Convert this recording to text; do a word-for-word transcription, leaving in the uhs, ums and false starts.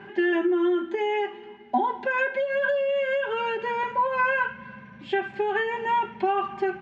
de mentir, on peut bien rire de moi, je ferai n'importe quoi.